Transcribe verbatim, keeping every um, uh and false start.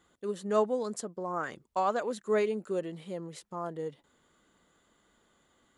It was noble and sublime. All that was great and good in him responded.